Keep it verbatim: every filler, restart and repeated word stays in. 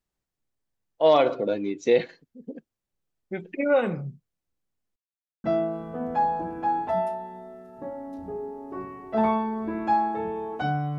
और थोड़ा नीचे। Fifty one.